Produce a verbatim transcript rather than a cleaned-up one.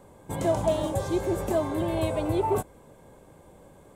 Still age, you can still live, and you can